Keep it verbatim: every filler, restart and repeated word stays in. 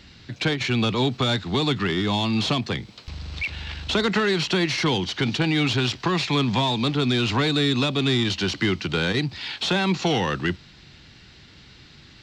Expectation that OPEC will agree on something. Secretary of State Shultz continues his personal involvement in the Israeli-Lebanese dispute today. Sam Ford reports.